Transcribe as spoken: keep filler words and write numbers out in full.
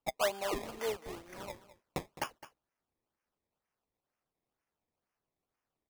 ọmọ orílẹ̀-èdè yìí.